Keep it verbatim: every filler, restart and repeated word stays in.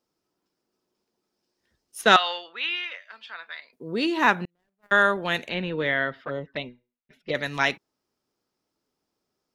So we, I'm trying to think. We have never went anywhere for Thanksgiving. Like